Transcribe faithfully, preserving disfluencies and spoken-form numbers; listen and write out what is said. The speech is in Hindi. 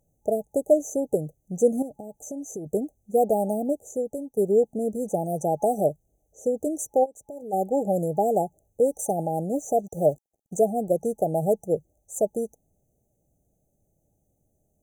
प्रैक्टिकल शूटिंग, जिन्हें एक्शन शूटिंग या डायनामिक शूटिंग के रूप में भी जाना जाता है, शूटिंग स्पोर्ट्स पर लागू होने वाला एक सामान्य शब्द है जहां गति का महत्व सटीक